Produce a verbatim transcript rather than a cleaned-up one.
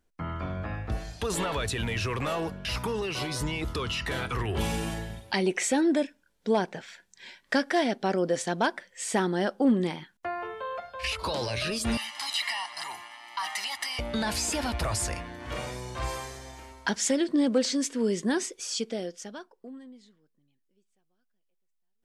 Познавательный журнал школа жизни точка ру. Александр Платов. Какая порода собак самая умная? школа жизни точка ру. Ответы на все вопросы. Абсолютное большинство из нас считают собак умными животными.